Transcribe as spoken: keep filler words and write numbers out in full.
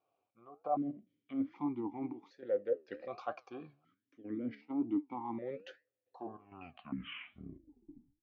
notamment afin de rembourser la dette contractée pour l'achat de Paramount Communications.